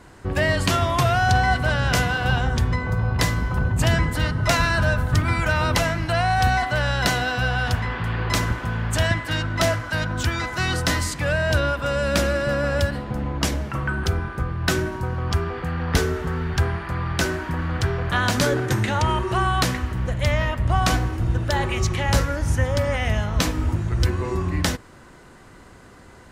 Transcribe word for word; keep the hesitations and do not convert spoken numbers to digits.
There's no other, tempted by the fruit of another, tempted but the truth is discovered. I'm at the car park, the airport, the baggage carousel.